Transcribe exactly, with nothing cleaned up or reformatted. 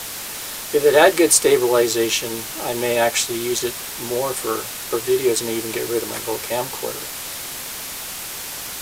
If it had good stabilization, I may actually use it more for, for videos and even get rid of my whole camcorder.